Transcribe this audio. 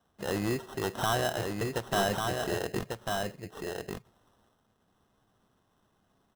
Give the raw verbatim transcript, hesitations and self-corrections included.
I used to retire, I used to retire, I used to retire,